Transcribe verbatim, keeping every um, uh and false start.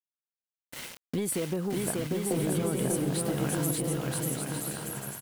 Vi ser behoven. Vi ser behoven. Vi ser behoven.